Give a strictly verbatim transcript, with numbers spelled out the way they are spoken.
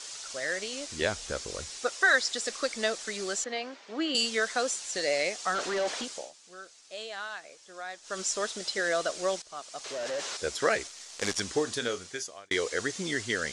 clarity. Yeah, definitely. But first, just a quick note for you listening. We, your hosts today, aren't real people. We're A I, derived from source material that World Pop uploaded. That's right. And it's important to know that this audio, everything you're hearing,